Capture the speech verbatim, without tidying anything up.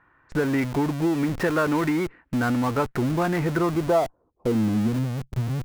ಗುಡುಗು ಮಿಂಚೆಲ್ಲ ನೋಡಿ ನನ್ನ ಮಗ ತುಂಬಾನೇ ಹೆದರೋಗಿದ್ದ.